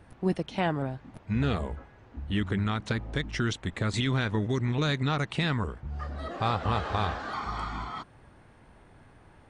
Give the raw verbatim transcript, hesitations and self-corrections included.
With a camera. No. You cannot take pictures because you have a wooden leg, not a camera. Ha ha ha.